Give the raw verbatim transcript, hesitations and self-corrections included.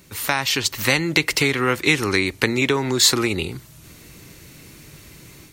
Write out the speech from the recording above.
the fascist then dictator of Italy, Benito Mussolini.